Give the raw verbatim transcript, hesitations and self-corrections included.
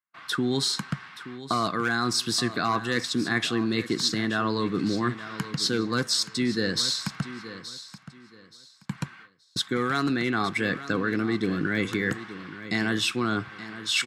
tools uh, around specific objects to actually make it stand out a little bit more. So let's do this. Let's go around the main object that we're going to be doing right here. And I just want to